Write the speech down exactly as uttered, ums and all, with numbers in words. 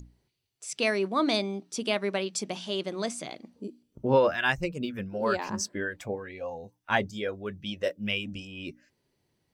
scary woman to get everybody to behave and listen. Well, and I think an even more yeah. conspiratorial idea would be that maybe